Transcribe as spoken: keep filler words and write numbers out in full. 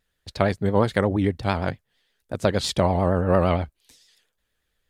ties. They've always got a weird tie. That's like a star or a